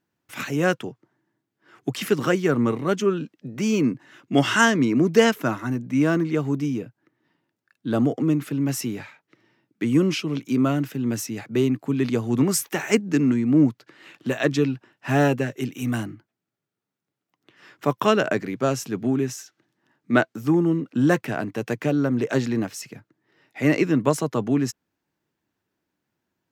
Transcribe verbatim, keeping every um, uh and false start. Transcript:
في حياته، وكيف تغير من رجل دين محامي مدافع عن الديانة اليهودية لمؤمن في المسيح بينشر الإيمان في المسيح بين كل اليهود، ومستعد أنه يموت لأجل هذا الإيمان. فقال أغريباس لبولس: مأذون لك أن تتكلم لأجل نفسك. حينئذ بسط بولس